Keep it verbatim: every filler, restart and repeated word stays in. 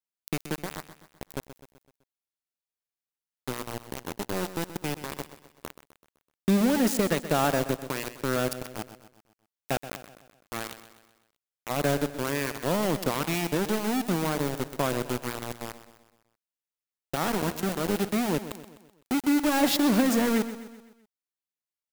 We want to say that God has a plan for us. Right? God has a plan. Oh, Johnny, there's a reason why there's a part of the plan. God wants your mother to be with you. He actually has everything.